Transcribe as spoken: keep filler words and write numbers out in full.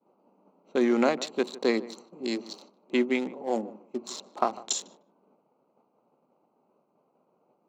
The United States is giving on its part.